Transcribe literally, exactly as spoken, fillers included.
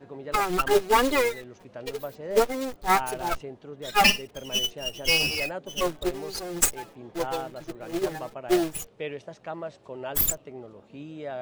comillas, el hospital nos va a ceder para centros de, de permanencia de ancianos. En Dianato pues, podemos eh, pintarlas, organizar, va para allá. Pero estas camas con alta tecnología,